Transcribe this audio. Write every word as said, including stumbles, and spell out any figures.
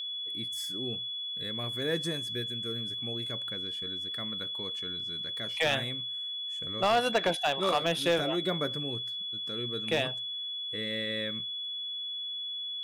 יצאו, מרוויל לג'נדס בעצם אתם יודעים, זה כמו ריקאפ כזה של איזה כמה דקות, של איזה דקה שתיים, שלוש. לא, זה דקה שתיים, חמש, שבע. זה תלוי גם בדמות, זה תלוי בדמות.